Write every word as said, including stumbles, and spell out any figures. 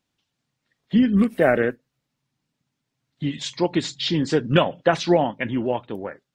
He looked at it, he stroked his chin and said, "No, that's wrong," and he walked away.